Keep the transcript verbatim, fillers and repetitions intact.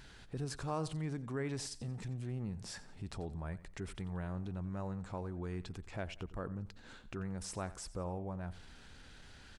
"It has caused me the greatest inconvenience," he told Mike, drifting round in a melancholy way to the cash department during a slack spell one afternoon.